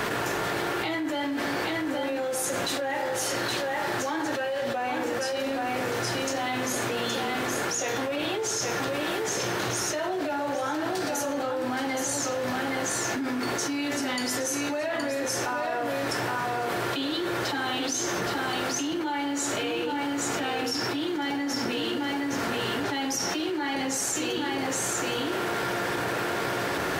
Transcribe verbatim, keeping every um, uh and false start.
And then, and then we will subtract, subtract one divided by two, two times the second radius, second radius. So we'll go one, so we'll go minus, so minus two times the square root of b times times b minus a minus times b minus b minus b times b minus c minus c